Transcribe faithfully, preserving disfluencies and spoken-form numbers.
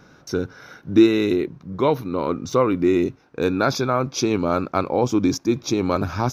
the governor, sorry, the uh, national chairman and also the state chairman has